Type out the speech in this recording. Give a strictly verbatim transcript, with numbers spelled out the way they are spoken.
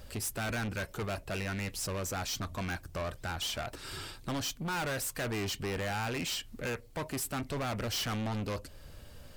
Pakisztán rendre követeli a népszavazásnak a megtartását. Na most már ez kevésbé reális, Pakisztán továbbra sem mondott